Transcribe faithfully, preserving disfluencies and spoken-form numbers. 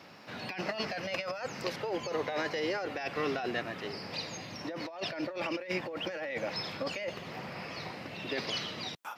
Control करने के बाद उसको ऊपर उठाना चाहिए और बैक रोल डाल देना चाहिए। जब बॉल कंट्रोल हमारे ही कोर्ट में रहेगा। ओके, देखो